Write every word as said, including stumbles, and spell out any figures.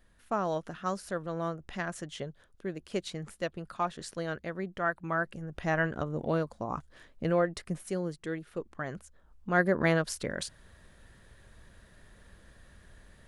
Follow the house servant along the passage and through the kitchen, stepping cautiously on every dark mark in the pattern of the oilcloth, in order to conceal his dirty footprints. Margaret ran upstairs.